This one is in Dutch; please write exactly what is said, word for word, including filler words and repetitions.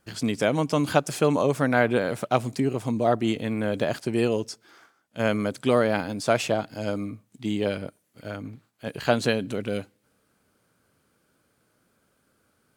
is niet, hè? Want dan gaat de film over naar de avonturen van Barbie in uh, de echte wereld. Uh, met Gloria en Sasha. Um, die uh, um, gaan ze door de...